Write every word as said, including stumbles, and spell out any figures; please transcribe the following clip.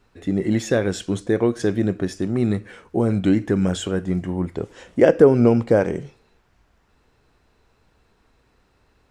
Tine, Elisa a răspuns, te rog să vină peste mine o îndoită măsură din Duhul tău. Iată un om care